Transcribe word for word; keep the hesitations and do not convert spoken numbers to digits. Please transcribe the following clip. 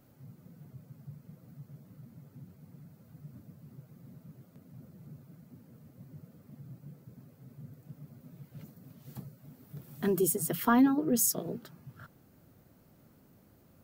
And this is the final result.